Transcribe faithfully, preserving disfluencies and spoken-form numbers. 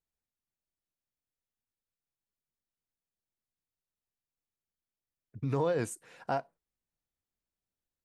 No es. Ah,